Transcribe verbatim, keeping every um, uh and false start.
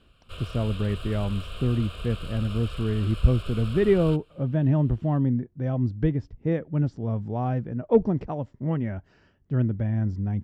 to celebrate the album's thirty-fifth anniversary. He posted a video of Van Halen performing the album's biggest hit, When It's Love, live in Oakland, California during the band's nineteen